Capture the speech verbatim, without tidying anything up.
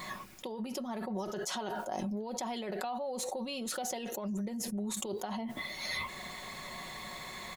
तो भी तुम्हारे को बहुत अच्छा लगता है। वो चाहे लड़का हो, उसको भी उसका सेल्फ कॉन्फिडेंस बूस्ट होता है।